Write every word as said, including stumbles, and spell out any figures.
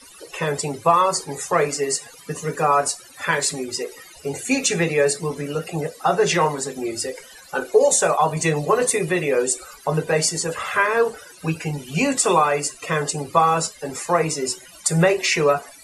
counting bars and phrases with regards to house music. In future videos, we'll be looking at other genres of music, and also I'll be doing one or two videos on the basis of how we can utilize counting bars and phrases to make sure